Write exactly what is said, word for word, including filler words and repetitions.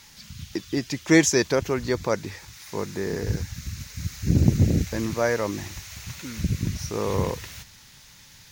it, it creates a total jeopardy for the environment. Mm. So